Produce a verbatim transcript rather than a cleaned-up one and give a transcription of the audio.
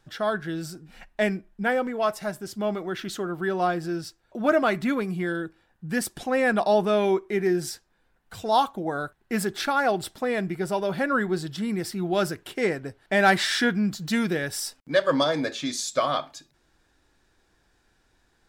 charges. And Naomi Watts has this moment where she sort of realizes, what am I doing here? This plan, although it is clockwork, is a child's plan, because although Henry was a genius, he was a kid, and I shouldn't do this. Never mind that she's stopped.